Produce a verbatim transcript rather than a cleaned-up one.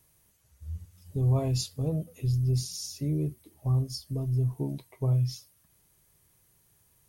The wise man is deceived once but the fool twice.